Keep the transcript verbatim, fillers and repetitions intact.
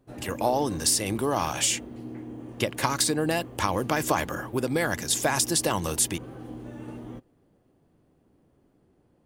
You're all in the same garage. Get Cox Internet powered by fiber with America's fastest download speed.